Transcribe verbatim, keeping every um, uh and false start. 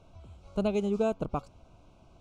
Tenaganya juga terpak